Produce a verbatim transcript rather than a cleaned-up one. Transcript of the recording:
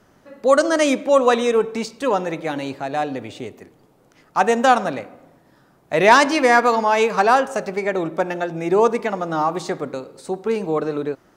പൊടുന്നനെ ഇപ്പോൾ വലിയൊരു ട്വിസ്റ്റ് വന്നിരിക്കുകയാണ് ഈ ഹലാലിൻ്റെ വിഷയത്തിൽ. അതെന്താണെന്നല്ലേ? രാജ്യവ്യാപകമായി ഹലാൽ സർട്ടിഫിക്കറ്റ് ഉൽപ്പന്നങ്ങൾ നിരോധിക്കണമെന്ന് ആവശ്യപ്പെട്ട് സുപ്രീം കോടതിയിൽ ഒരു